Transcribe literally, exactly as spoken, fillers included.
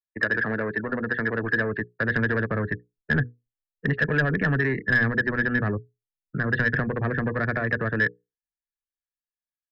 তাদেরকে সময় দেওয়া উচিত, বন্ধু-বান্ধবদের সঙ্গে পরে ঘুরতে যাওয়া উচিত, তাদের সঙ্গে যোগাযোগ করা উচিত, তাই না? জিনিসটা করলে হবে কি আমাদের আমাদের জীবনের জন্যই ভালো। না ওদের সঙ্গে একটা সম্পর্ক ভালো সম্পর্ক রাখাটা এটা তো আসলে